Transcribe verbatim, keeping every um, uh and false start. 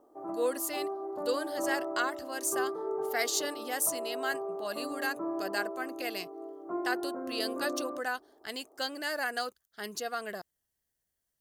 गोडसेन दोन हजार आठ वर्सा फॅशन ह्या सिनेमांत बॉलिवूडांत पदार्पण केलें, तातूंत प्रियंका चोपडा आनी कंगना रानौत हांचे वांगडा.